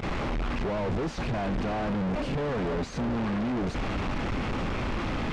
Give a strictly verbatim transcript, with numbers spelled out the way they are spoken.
while this cat died in the carrier someone used